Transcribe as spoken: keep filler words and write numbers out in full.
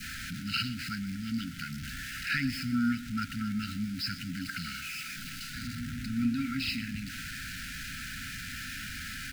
خوفا ومقتا حيث اللقمة المغموسة بالقلاص. الموضوع وش يعني؟